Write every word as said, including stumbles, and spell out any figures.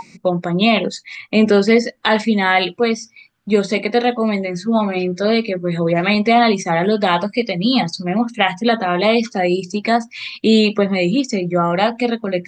compañeros. Entonces, al final, pues yo sé que te recomendé en su momento de que pues obviamente analizaras los datos que tenías. Tú me mostraste la tabla de estadísticas y pues me dijiste, yo ahora que recolecté